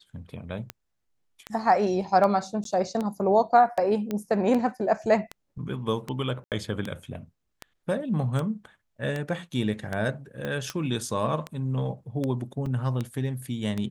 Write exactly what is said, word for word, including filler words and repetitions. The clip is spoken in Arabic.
فهمتي علي؟ ده حقيقي حرام عشان مش عايشينها في الواقع، فايه مستنيينها في الافلام. بالضبط، بقول لك عايشة بالأفلام. فالمهم، أه بحكي لك عاد أه شو اللي صار، إنه هو بكون هذا الفيلم فيه يعني